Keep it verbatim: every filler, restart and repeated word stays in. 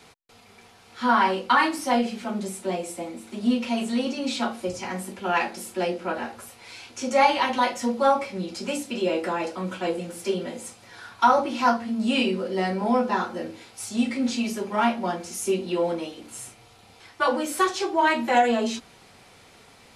Hi, I'm Sophie from Display Sense, the U K's leading shop fitter and supplier of display products. Today I'd like to welcome you to this video guide on clothing steamers. I'll be helping you learn more about them so you can choose the right one to suit your needs. But with such a wide variation